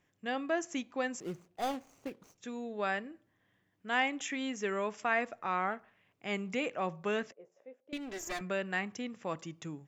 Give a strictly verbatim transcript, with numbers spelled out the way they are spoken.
Number sequence is S six two one nine three zero five R and date of birth is fifteen December nineteen forty two.